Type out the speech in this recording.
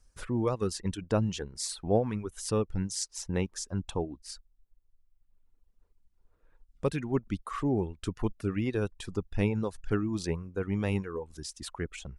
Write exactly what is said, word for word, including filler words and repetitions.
threw others into dungeons swarming with serpents, snakes, and toads. But it would be cruel to put the reader to the pain of perusing the remainder of this description.